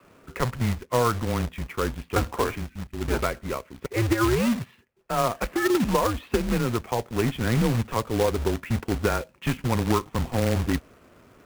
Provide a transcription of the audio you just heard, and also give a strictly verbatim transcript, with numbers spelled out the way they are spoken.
companies are going to try to start questions and to go back to the office. And there is uh, a fairly large segment of the population. I know we talk a lot about people that just want to work from home. They